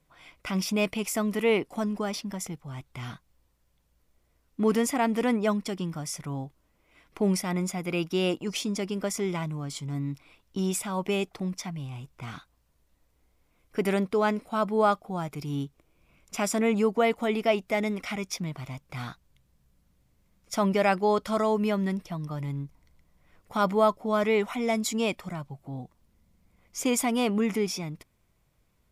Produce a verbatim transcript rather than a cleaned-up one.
당신의 백성들을 권고하신 것을 보았다. 모든 사람들은 영적인 것으로, 봉사하는 자들에게 육신적인 것을 나누어주는 이 사업에 동참해야 했다. 그들은 또한 과부와 고아들이 자선을 요구할 권리가 있다는 가르침을 받았다. 정결하고 더러움이 없는 경건은 과부와 고아를 환난 중에 돌아보고 세상에 물들지 않도록